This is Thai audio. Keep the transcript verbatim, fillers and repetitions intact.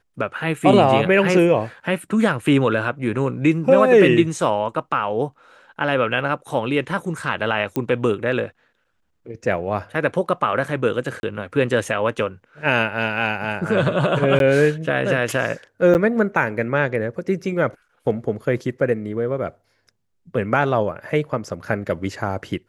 แบบให้ฟรีอ๋อเหรอไม่ต้อจริงๆให้งซื้อเหรอให้ทุกอย่างฟรีหมดเลยครับอยู่นู่นดินไม่เฮ้ยว่าจะเป็นดินสอกระเป๋าอะไรแบบนั้นนะครับของเรียนถ้าคุณขาดอะไรอะคุณไปเบิกได้เลยเออแจ๋วว่ะใช่แต่พวกกระเป๋าถ้าใครเบิกก็จะเขินหน่อยเพื่อนเจอแซวว่าจน อ่าอ่าอ่าอ่าอ่าเออ ใช่แต่ใช่ใช่เออแม่งมันต่างกันมากเลยนะเพราะจริงๆแบบผมผมเคยคิดประเด็นนี้ไว้ว่าแบบเหมือนบ้านเราอ่ะให้ความสำคัญกับวิชาผิด